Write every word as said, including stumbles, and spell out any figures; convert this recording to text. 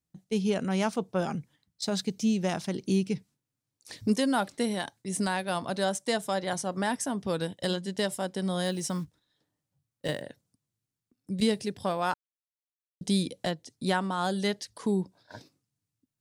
det her, når jeg får børn, så skal de i hvert fald ikke. Men det er nok det her, vi snakker om, og det er også derfor, at jeg er så opmærksom på det, eller det er derfor, at det er noget, jeg ligesom øh, virkelig prøver, fordi at jeg meget let kunne